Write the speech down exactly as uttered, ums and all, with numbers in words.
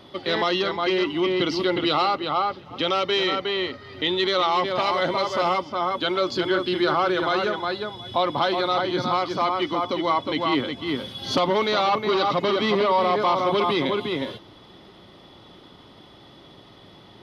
M I am के youth president Bihar Bihar जनाबे engineer Aftab Ahmad साहब general secretary Bihar M I am और भाई जनाब इसहाक साहब की गुफ्तगू आपने की है। सबों ने आपको यह खबर दी है और आप बाखबर भी हैं।